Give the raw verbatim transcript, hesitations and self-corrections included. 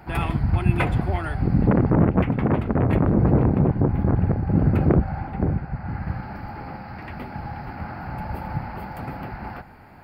down one in each corner.